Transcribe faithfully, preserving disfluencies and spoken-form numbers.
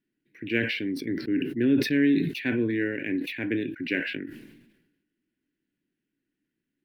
Projections include military, cavalier, and cabinet projection.